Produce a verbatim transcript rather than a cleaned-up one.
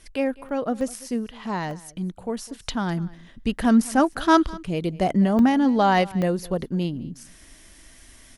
scarecrow of a suit has, in course of time, become so complicated that no man alive knows what it means.